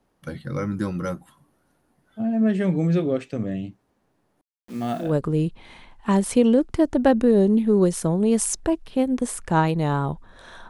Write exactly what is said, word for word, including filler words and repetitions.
Pai, que agora me deu um branco. Ah, mas de alguns eu gosto também. Mas... Wiggly, as he looked at the baboon, who was only a speck in the sky now.